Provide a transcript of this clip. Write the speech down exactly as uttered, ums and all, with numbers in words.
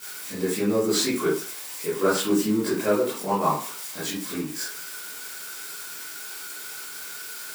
And if you know the secret, it rests with you to tell it or not, as you please.